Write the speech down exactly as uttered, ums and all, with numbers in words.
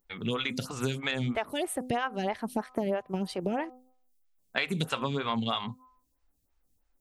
ולא להתאכזב מהם. אתה יכול לספר אבל איך הפכת להיות מר שיבולת? הייתי בצבא בממר"ם.